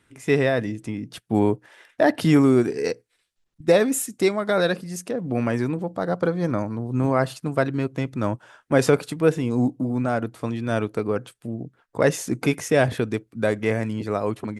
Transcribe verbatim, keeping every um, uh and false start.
Tem que ser realista. E, tipo, é aquilo. é- Deve se ter uma galera que diz que é bom, mas eu não vou pagar pra ver, não. Não, não acho que não vale meu tempo, não. Mas só que, tipo assim, o, o Naruto, falando de Naruto agora, tipo, quais, o que que você achou de- da Guerra Ninja lá, a última